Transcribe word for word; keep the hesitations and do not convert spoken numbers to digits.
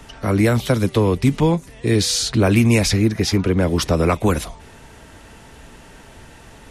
alianzas de todo tipo. Es la línea a seguir que siempre me ha gustado, el acuerdo.